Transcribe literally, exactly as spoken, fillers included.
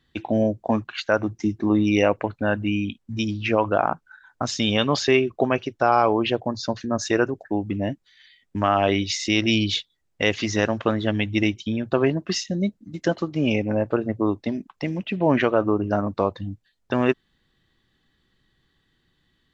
e com conquistar o título e a oportunidade de, de jogar. Assim, eu não sei como é que está hoje a condição financeira do clube, né? Mas se eles eh, fizeram um planejamento direitinho, talvez não precise nem de tanto dinheiro, né? Por exemplo, tem, tem muitos bons jogadores lá no Tottenham. Então,